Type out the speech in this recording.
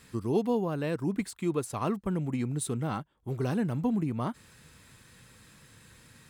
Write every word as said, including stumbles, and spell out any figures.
ஒரு ரோபோவால ரூபிக்ஸ் கியூப சால்வ் பண்ண முடியும்னு சொன்னா உங்களால நம்ப முடியுமா?